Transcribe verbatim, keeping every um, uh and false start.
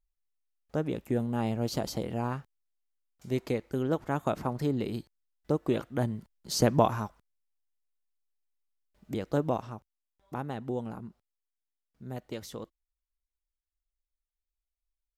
Tôi biết chuyện này rồi sẽ xảy ra. Vì kể từ lúc ra khỏi phòng thi lý, tôi quyết định sẽ bỏ học. Biết tôi bỏ học, ba mẹ buồn lắm. Mẹ tiếc suốt.